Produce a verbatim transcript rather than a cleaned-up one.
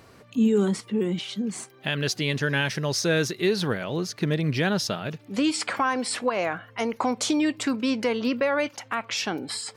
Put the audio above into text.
Your aspirations. Amnesty International says Israel is committing genocide. These crimes were and continue to be deliberate actions